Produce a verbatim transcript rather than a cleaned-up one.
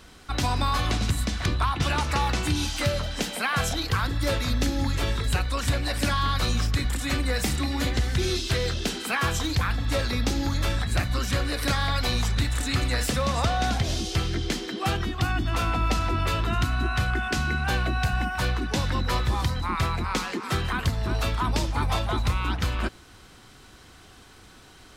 Pomoc a brata díky, strážný anděli můj, za to, že mě chráníš, ty při mě stůj. Díky, strážný anděli můj, za to, že mě chráníš, ty při mě stůj.